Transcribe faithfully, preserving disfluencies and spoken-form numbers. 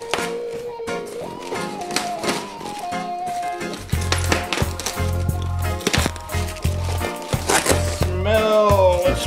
Smell. Let's